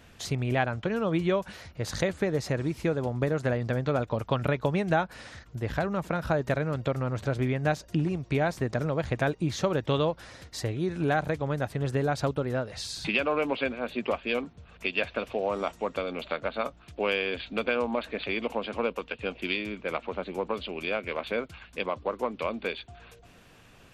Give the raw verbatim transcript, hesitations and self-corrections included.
similar. Antonio Novillo es jefe de servicio de bomberos del Ayuntamiento de Alcorcón. Recomienda dejar una franja de terreno en torno a nuestras viviendas limpias de terreno vegetal y, sobre todo, seguir las recomendaciones de las autoridades. Si ya nos vemos en esa situación, que ya está el fuego en las puertas de nuestra casa, pues no tenemos más que seguir los consejos de protección civil de las fuerzas y cuerpos de seguridad, que va a ser evacuar cuanto antes.